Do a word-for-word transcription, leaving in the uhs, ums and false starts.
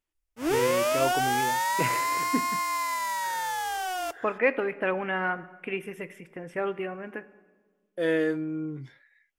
Eh, ¿qué hago con mi vida? ¿Por qué? ¿Tuviste alguna crisis existencial últimamente? Em,